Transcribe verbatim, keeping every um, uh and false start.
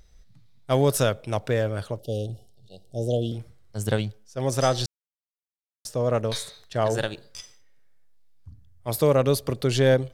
Na úvod se napijeme, chlapi. Na zdraví. Na zdraví. Jsem moc rád, že z toho radost. Čau. Na zdraví. Mám z toho radost, protože